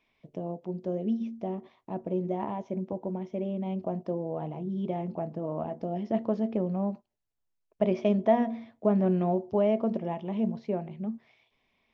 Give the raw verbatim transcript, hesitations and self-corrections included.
punto de vista, aprenda a ser un poco más serena en cuanto a la ira, en cuanto a todas esas cosas que uno presenta cuando no puede controlar las emociones, ¿no?